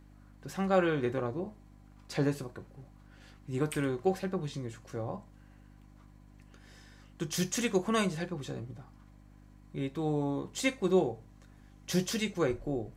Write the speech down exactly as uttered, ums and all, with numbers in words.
또 상가를 내더라도 잘 될 수밖에 없고, 이것들을 꼭 살펴보시는 게 좋고요. 또 주출입구 코너인지 살펴보셔야 됩니다. 이 또 출입구도 주출입구가 있고